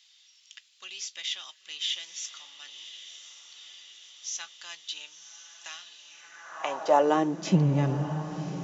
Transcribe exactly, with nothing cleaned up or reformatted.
Police Special Operations Command, Saka Jim Ta, and Jalan Chengam.